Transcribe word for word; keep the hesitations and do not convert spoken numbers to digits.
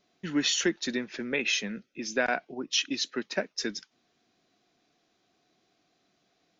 Restricted information is that which is protected.